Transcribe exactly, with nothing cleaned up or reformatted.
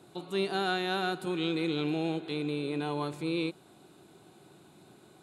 آيات للموقنين وفي